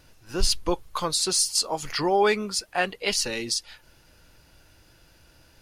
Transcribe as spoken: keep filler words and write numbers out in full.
This book consists of drawings and essays.